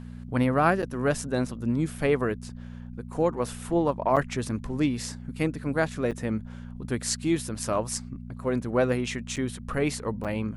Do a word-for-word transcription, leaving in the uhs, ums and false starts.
When he arrived at the residence of the new favorite, the court was full of archers and police who came to congratulate him or to excuse themselves, according to whether he should choose to praise or blame